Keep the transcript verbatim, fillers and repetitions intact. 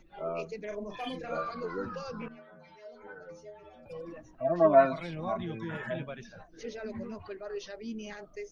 este, pero como estamos trabajando juntos, parecía que era... Vamos a ver el barrio, ¿qué, qué le parece? Yo ya lo conozco, el barrio ya vine antes.